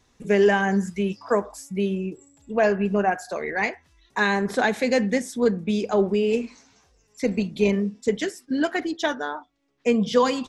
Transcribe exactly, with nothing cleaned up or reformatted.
villains, the crooks, the, well, we know that story, right? And so I figured this would be a way to begin to just look at each other, enjoy each